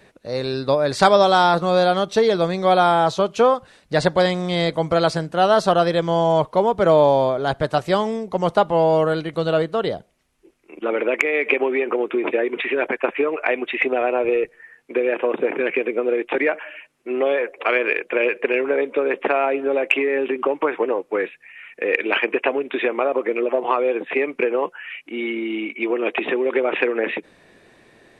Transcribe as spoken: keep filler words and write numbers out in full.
El, do, el sábado a las nueve de la noche y el domingo a las ocho. Ya se pueden eh, comprar las entradas, ahora diremos cómo, pero la expectación, ¿cómo está por el Rincón de la Victoria? La verdad que, que muy bien, como tú dices, hay muchísima expectación, hay muchísima ganas de, de ver a estas dos selecciones aquí en el Rincón de la Victoria. No es, a ver, tra- tener un evento de esta índole aquí en el Rincón, pues bueno, pues eh, la gente está muy entusiasmada porque no lo vamos a ver siempre, ¿no? Y, y bueno, estoy seguro que va a ser un éxito.